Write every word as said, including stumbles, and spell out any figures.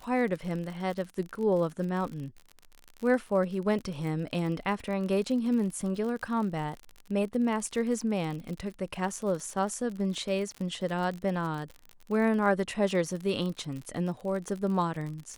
required of him the head of the ghoul of the mountain. Wherefore he went to him, and, after engaging him in singular combat, made the master his man, and took the castle of Sasa bin Shays bin Shaddad bin Ad, wherein are the treasures of the ancients and the hoards of the moderns.